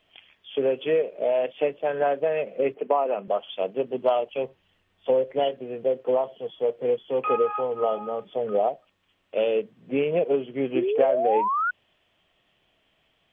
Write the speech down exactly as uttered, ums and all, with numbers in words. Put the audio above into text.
süreci e, seksenlerden itibaren başladı. Bu daha çok Sovyetler Birliği'nde Glasnost ve Perestroika reformlarından sonra e, dini özgürlüklerle